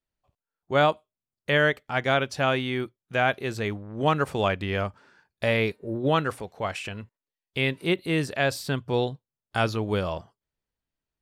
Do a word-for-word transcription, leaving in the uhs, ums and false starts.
Well, Eric, I got to tell you, that is a wonderful idea, a wonderful question, and it is as simple as a will.